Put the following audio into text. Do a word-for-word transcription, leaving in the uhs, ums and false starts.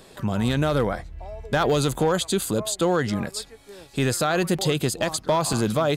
money another way. That was, of course, to flip storage units. He decided to take his ex-boss's advice